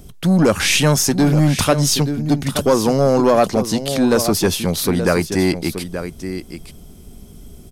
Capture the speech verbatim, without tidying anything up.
tous leurs chiens. C'est devenu une tradition depuis trois ans en Loire-Atlantique. L'association Solidarité et